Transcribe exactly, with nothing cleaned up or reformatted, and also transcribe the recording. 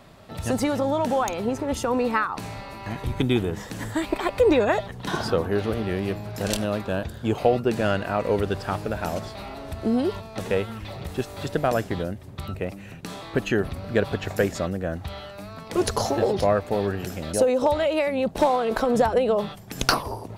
since he was a little boy, and he's going to show me how. You can do this. I can do it. So here's what you do. You put that in there like that. You hold the gun out over the top of the house. Mm-hmm. Okay, just just about like you're doing. Okay, put your you got to put your face on the gun. It's cold. As far forward as you can. So you hold it here and you pull and it comes out. Then you go.